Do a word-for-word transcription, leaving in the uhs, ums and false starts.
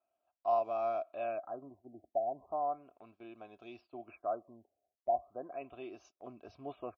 Aber äh, eigentlich will ich Bahn fahren und will meine Drehs so gestalten, dass wenn ein Dreh ist und es muss was